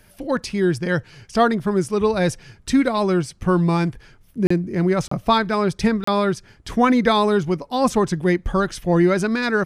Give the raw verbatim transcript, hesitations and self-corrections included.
four tiers there, starting from as little as two dollars per month. And we also have five dollars, ten dollars, twenty dollars with all sorts of great perks for you. As a matter of